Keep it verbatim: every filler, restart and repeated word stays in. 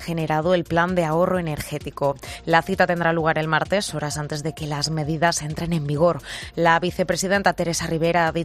generado el plan de ahorro energético. La cita tendrá lugar el martes, horas antes de que las medidas entren en vigor. La vicepresidenta Teresa Ribera ha dicho